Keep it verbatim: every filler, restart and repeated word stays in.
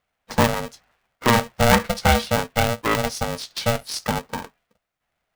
Called The Reputation of Being Madison's Chief Scupper.